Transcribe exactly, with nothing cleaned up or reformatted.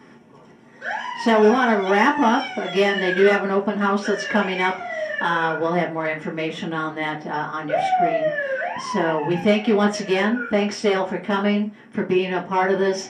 So we want to wrap up. Again, they do have an open house that's coming up. Uh, we'll have more information on that uh, on your screen. So we thank you once again. Thanks, Dale, for coming, for being a part of this.